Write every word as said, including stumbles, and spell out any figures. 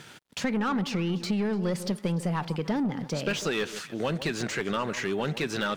trigonometry to your list of things that have to get done that day. Especially if one kid's in trigonometry, one kid's in algebra,